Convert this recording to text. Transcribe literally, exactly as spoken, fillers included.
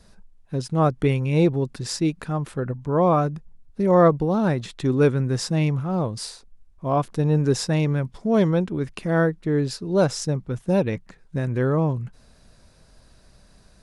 as not being able to seek comfort abroad, they are obliged to live in the same house, often in the same employment with characters less sympathetic than their own.